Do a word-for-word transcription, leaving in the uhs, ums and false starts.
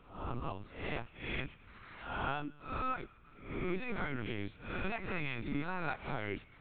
of here is, um, like, using code reviews. The next thing is, you know that code,